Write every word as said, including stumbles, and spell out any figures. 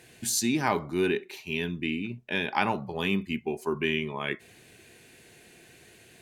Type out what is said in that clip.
You see how good it can be. And I don't blame people for being like,